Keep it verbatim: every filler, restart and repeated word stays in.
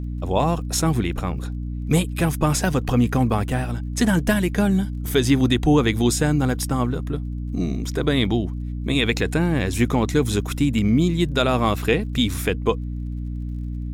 Avoir sans vous les prendre. Mais quand vous pensez à votre premier compte bancaire, tu sais, dans le temps à l'école, là, vous faisiez vos dépôts avec vos scènes dans la petite enveloppe. Là. Hum, c'était bien beau. Mais avec le temps, ce vieux compte-là vous a coûté des milliers de dollars en frais, puis vous ne faites pas